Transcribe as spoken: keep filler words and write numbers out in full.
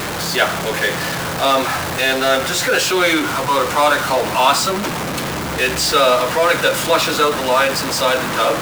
Yeah, okay. Um, and I'm just going to show you about a product called Awesome. It's uh, a product that flushes out the lines inside the tub.